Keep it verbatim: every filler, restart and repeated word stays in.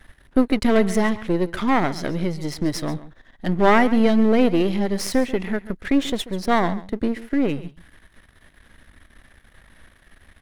who could tell exactly the cause of his dismissal, and why the young lady had asserted her capricious resolve to be free.